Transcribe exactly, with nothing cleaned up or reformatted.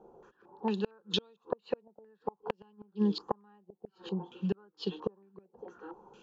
джой что сегодня произошло в казани одиннадцатое мая две тысячи двадцать первый год?